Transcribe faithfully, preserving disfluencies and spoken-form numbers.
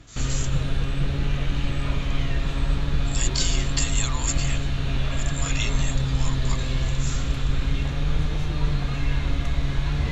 Найти тренировки в Марине Корпа.